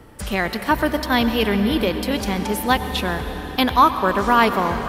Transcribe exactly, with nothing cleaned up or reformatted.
Care to cover the time Hayter needed to attend his lecture, an awkward arrival.